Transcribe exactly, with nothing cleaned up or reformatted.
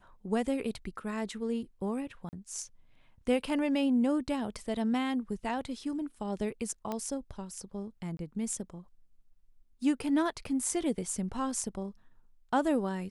whether it be gradually or at once, there can remain no doubt that a man without a human father is also possible and admissible. You cannot consider this impossible, otherwise